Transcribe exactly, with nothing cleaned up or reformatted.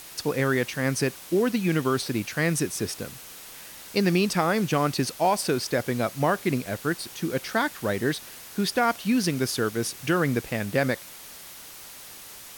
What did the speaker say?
Area Transit or the University Transit System. In the meantime, Jaunt is also stepping up marketing efforts to attract riders who stopped using the service during the pandemic.